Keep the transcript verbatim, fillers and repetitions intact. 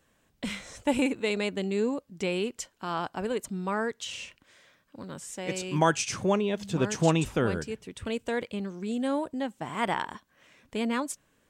they they made the new date. Uh, I believe it's March. I want to say it's March twentieth to March the twenty-third. twentieth through twenty-third in Reno, Nevada. They announced